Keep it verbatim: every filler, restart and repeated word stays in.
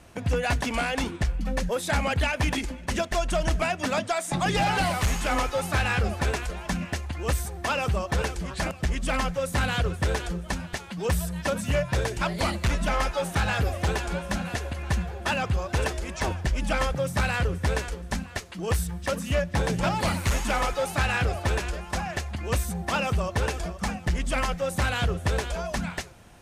Victoria Kimani, Oshama Davidi, ìjọ tó jọnu Bible lọ́jọ́sí. Ó yẹ náà. Ìjọ àwọn tó sálárò. Wòsì ọlọ́gọ̀. Ìjọ àwọn tó sálárò. Wòsì tó ti yé. Àpò ìjọ àwọn tó sálárò. Ọlọ́gọ̀. Ìjọ àwọn tó sálárò. Wòsì tó ti yé. Àpò ìjọ àwọn tó sálárò. Wòsì ọlọ́gọ̀. Ìjọ àwọn tó sálárò.